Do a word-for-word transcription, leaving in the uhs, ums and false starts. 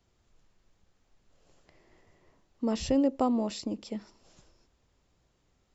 машины помощники